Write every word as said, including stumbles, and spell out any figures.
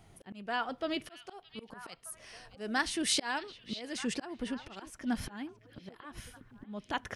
אני באה עוד פעם לתפוס אותו, והוא קופץ. ומשהו שם, באיזשהו שלב, הוא פשוט פרס כנפיים, ואף מוטט